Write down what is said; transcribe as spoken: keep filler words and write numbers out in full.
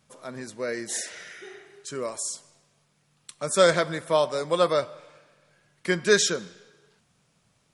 and his ways to us. And so, Heavenly Father, in whatever condition